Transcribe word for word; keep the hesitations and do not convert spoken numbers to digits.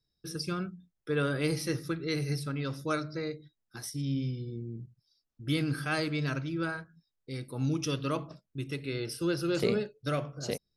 conversación, pero ese fue ese sonido fuerte, así bien high, bien arriba, eh, con mucho drop, viste que sube, sube, Sí, sube, drop, sí.